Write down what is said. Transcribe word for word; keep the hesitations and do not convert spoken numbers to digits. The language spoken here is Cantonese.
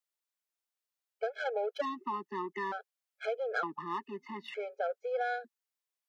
梗係冇裝貨就價，睇件牛扒嘅尺寸就知啦。